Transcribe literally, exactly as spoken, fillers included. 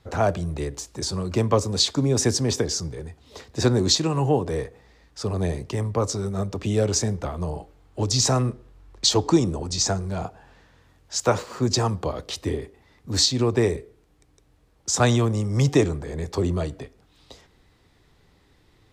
タービンでっつってその原発の仕組みを説明したりするんだよね。でそれね後ろの方でそのね原発なんと ピーアール センターのおじさん職員のおじさんがスタッフジャンパー着て後ろで さん,よ 人見てるんだよね、取り巻いて。